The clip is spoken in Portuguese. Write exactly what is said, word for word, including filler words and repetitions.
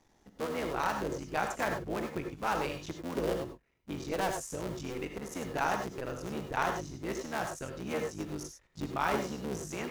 toneladas de gás carbônico equivalente por ano e geração de eletricidade pelas unidades de destinação de resíduos de mais de duzentos